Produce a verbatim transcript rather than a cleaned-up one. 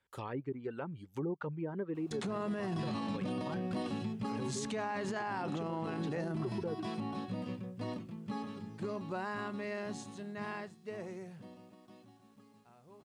காய்கறி எல்லாம் இவ்வளோ கம்மியான விலையில கூடாது.